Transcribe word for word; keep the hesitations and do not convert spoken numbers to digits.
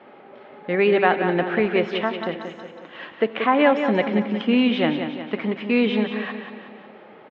We read about them in the previous chapters. The chaos and the confusion, the confusion